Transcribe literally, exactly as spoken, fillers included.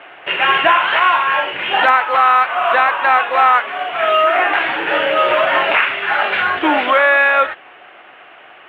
Doc Lock, Doc Doc Lock.